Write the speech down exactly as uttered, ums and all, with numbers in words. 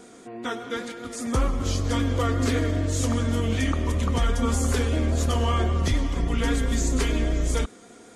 Тогда эти пацана посчитать потери, суммы нули погибают на сцене. Снова один, прогуляюсь без тени.